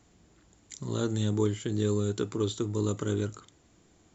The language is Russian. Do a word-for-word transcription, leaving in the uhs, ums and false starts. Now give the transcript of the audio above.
ладно я больше делаю это просто была проверка